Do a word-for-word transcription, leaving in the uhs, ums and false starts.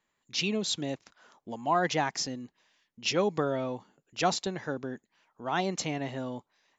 Geno Smith, Lamar Jackson, Joe Burrow, Justin Herbert, Ryan Tannehill,